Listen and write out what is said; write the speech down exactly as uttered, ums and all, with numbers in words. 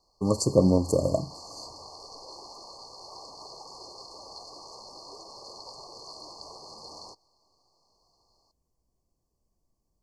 الماتش كان ممتع يعني.